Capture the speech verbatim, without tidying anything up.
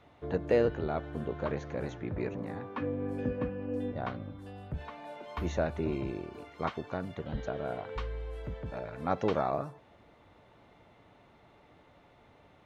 detail gelap untuk garis-garis bibirnya yang bisa dilakukan dengan cara uh, natural.